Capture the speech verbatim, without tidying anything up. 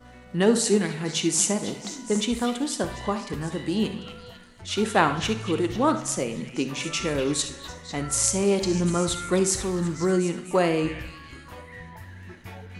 No sooner had she said it than she felt herself quite another being. She found she could at once say anything she chose, and say it in the most graceful and brilliant way.